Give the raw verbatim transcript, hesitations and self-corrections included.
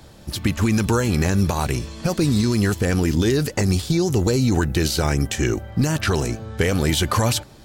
It's between the brain and body, helping you and your family live and heal the way you were designed to, naturally. Families across